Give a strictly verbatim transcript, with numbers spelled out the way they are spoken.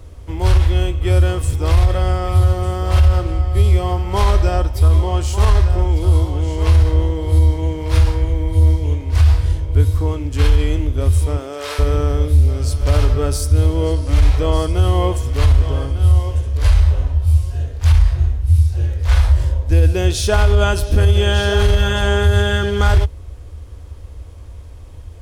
مرغ گرفتارم بیا مادر تماشا کن، به کنج این قفس پربسته و بیدانه افتادم. دل شب از پی مرگ